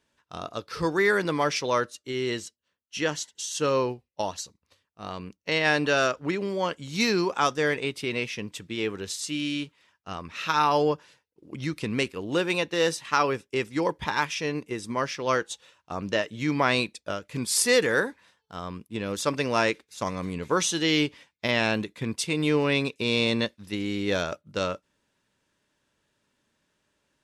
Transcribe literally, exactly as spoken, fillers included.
Uh, a career in the martial arts is just so awesome. Um, and uh, we want you out there in A T A Nation to be able to see um, how you can make a living at this, how if, if your passion is martial arts, um, that you might uh, consider, um, you know, something like Sangam University and continuing in the uh, the